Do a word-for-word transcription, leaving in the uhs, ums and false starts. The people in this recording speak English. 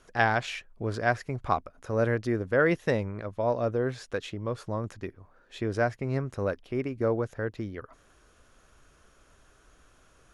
Ash was asking Papa to let her do the very thing of all others that she most longed to do. She was asking him to let Katie go with her to Europe.